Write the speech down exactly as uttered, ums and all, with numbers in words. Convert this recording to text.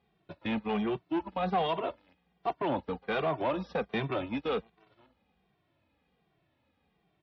setembro ou em outubro, mas a obra está pronta. Eu quero agora em setembro ainda.